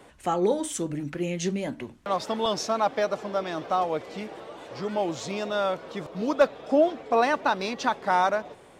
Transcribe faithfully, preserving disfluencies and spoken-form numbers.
falou sobre o empreendimento. Nós estamos lançando a pedra fundamental aqui de uma usina que muda completamente a cara